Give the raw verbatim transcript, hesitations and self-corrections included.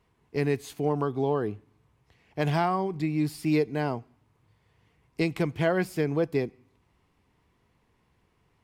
in its former glory. And how do you see it now? In comparison with it,